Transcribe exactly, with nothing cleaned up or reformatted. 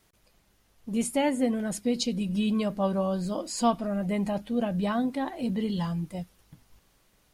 Distese in una specie di ghigno pauroso sopra una dentatura bianca e brillante.